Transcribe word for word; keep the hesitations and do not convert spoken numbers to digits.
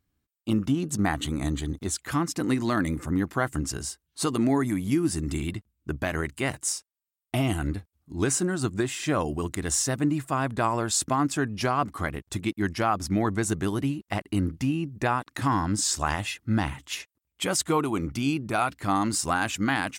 Indeed's matching engine is constantly learning from your preferences, so the more you use Indeed, the better it gets. And listeners of this show will get a seventy-five dollars sponsored job credit to get your jobs more visibility at Indeed.com slash match. Just go to Indeed.com slash match